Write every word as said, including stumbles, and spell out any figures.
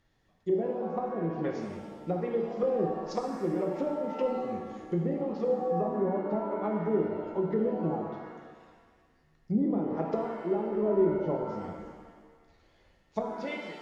Ihr werdet an Zeit nicht messen. Nachdem ihr zwölf, zwanzig oder vierzig Stunden bewegungslos zusammengehockt habt an einem Boot und gelitten habt. Niemand hat da lange Überlebenschancen. Fakt täglich